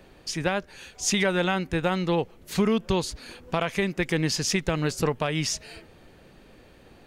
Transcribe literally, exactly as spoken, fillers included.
Ciudad siga adelante dando frutos para gente que necesita nuestro país.